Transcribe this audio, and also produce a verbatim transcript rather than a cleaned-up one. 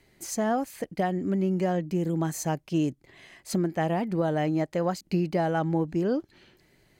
South dan meninggal di rumah sakit. Sementara dua lainnya tewas di dalam mobil.